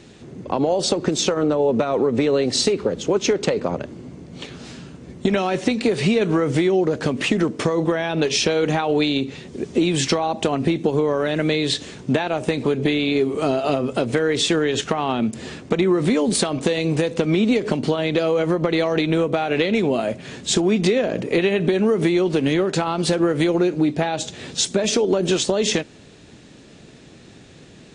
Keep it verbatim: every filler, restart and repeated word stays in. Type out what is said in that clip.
I'm also concerned, though, about revealing secrets. What's your take on it? You know, I think if he had revealed a computer program that showed how we eavesdropped on people who are enemies, that I think would be a, a, a very serious crime. But he revealed something that the media complained, oh, everybody already knew about it anyway. So we did. It had been revealed. The New York Times had revealed it. We passed special legislation.